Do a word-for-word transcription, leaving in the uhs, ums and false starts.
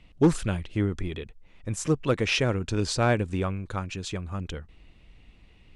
"Wolf Knight," he repeated, and slipped like a shadow to the side of the unconscious young hunter.